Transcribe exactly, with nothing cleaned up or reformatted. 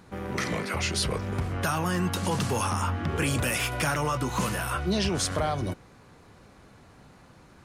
už mal ďalšiu svadbu. Talent od Boha. Príbeh Karola Duchoňa. Nežil v správnom.